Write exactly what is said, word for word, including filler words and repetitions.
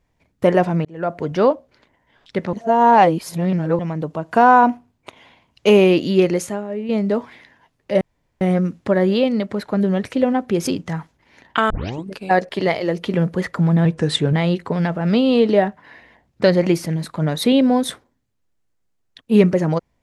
Entonces la familia lo apoyó, de papá, y no lo mandó para acá, eh, y él estaba viviendo eh, em, por ahí, en, pues cuando uno alquila una piecita, Ah, ok. alquila, él alquiló pues como una habitación ahí con una familia, entonces listo, nos conocimos y empezamos